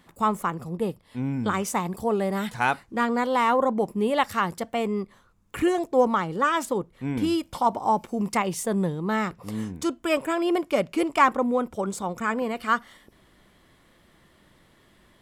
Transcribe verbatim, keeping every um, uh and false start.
ความฝันของเด็กหลายแสนคนเลยนะดังนั้นแล้วระบบนี้แหละค่ะจะเป็นเครื่องตัวใหม่ล่าสุดที่ทปอ.ภูมิใจเสนอมากจุดเปลี่ยนครั้งนี้มันเกิดขึ้นการประมวลผลสองครั้งเนี่ยนะคะ